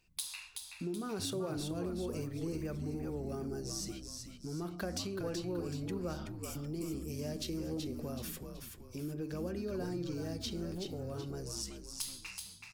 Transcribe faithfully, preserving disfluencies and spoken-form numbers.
Mu maaso wano waliwo ebire ebya bbululu ow'amazzi. Mu makkati waliwo enjuba ennene eya kyenvu omukwafu. Emabega waliyo langi eya kyenvu ow'amazzi.